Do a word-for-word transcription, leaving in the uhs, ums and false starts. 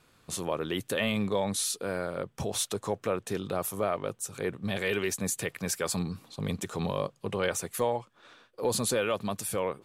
Och så var det lite engångsposter eh, kopplade till det här förvärvet med redovisningstekniska som, som inte kommer att dröja sig kvar. Och sen så är det då att man inte får